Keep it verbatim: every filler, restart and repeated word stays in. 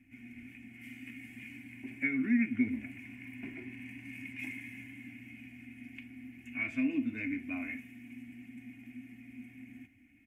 A really good one. I salute everybody.